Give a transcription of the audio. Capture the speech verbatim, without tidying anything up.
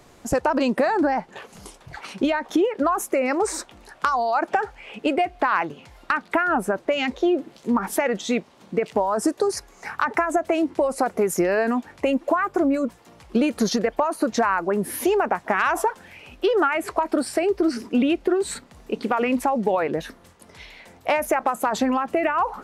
Você tá brincando, é? E aqui nós temos a horta e detalhe, a casa tem aqui uma série de depósitos, a casa tem poço artesiano, tem quatro mil litros de depósito de água em cima da casa e mais quatrocentos litros equivalentes ao boiler. Essa é a passagem lateral